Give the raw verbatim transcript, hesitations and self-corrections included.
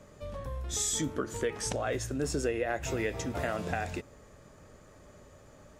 super thick slice, and this is a actually a two pound package.